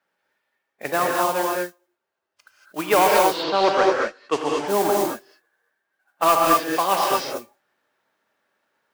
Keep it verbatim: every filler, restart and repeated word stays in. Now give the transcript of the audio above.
And now, Father, we also celebrate the fulfillment of this awesome